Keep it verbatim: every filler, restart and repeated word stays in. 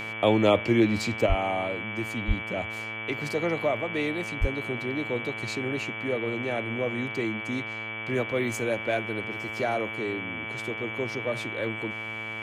a una periodicità definita, e questa cosa qua va bene fin tanto che non ti rendi conto che se non riesci più a guadagnare nuovi utenti prima o poi inizierai a perdere, perché è chiaro che questo percorso qua è un